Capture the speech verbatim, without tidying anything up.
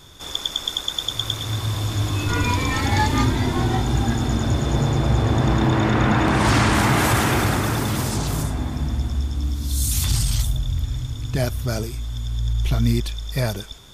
Death Valley, Planet Erde.